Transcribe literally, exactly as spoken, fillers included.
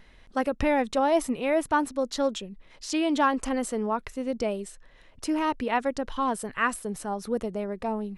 Like a pair of joyous and irresponsible children, she and John Tennyson walked through the days, too happy ever to pause and ask themselves whither they were going.